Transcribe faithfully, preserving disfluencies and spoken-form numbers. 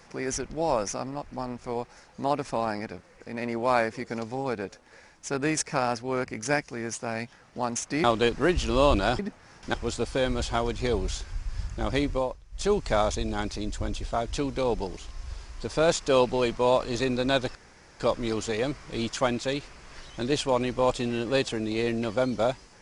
as it was. I'm not one for modifying it in any way if you can avoid it. So these cars work exactly as they once did. Now the original owner was the famous Howard Hughes. Now he bought two cars in nineteen twenty-five, two Dobles. The first Doble he bought is in the Nethercott Museum, E twenty, and this one he bought in later in the year in November